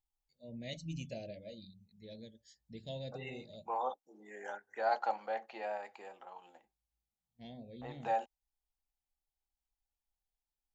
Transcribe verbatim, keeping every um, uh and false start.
Match भी जीता आ रहा है भाई। दे- अगर देखा होगा तो भाई अ, बहुत सही है यार, क्या कमबैक किया है केएल राहुल ने। हाँ वही भाई ना। दिल्ली